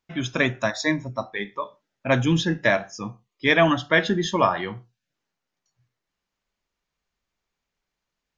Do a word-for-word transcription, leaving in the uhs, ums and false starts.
più stretta e senza tappeto, raggiunse il terzo, che era una specie di solaio.